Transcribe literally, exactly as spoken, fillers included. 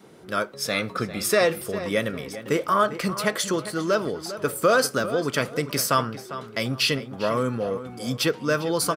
No, same could be said for the enemies. They aren't contextual to the levels. The first level, which I think is some ancient Rome or Egypt level or something,